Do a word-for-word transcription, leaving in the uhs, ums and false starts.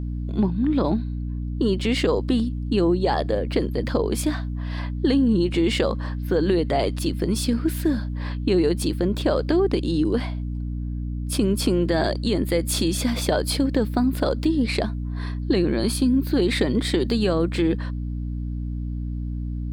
朦胧，一只手臂优雅地枕在头下，另一只手则略带几分羞涩，又有几分挑逗的意味，轻轻地掩在旗下小丘的芳草地上，令人心醉神驰的腰肢